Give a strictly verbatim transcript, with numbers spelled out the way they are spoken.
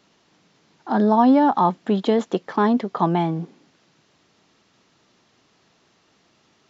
A lawyer of Bridges declined to comment